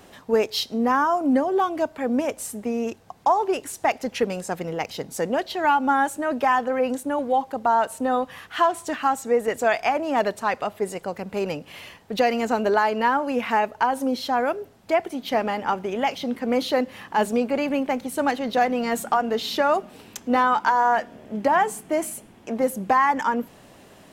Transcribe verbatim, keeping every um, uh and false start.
which now no longer permits the all the expected trimmings of an election. So no charamas, no gatherings, no walkabouts, no house-to-house visits or any other type of physical campaigning. Joining us on the line now, we have Azmi Sharum, Deputy Chairman of the Election Commission. Azmi, good evening. Thank you so much for joining us on the show. Now, uh, does this, this ban on